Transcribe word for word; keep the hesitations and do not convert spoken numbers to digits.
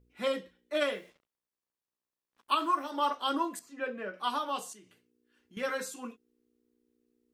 հետ է, անոր համար անոնք սիրելներ, ահավասիկ, երեսուն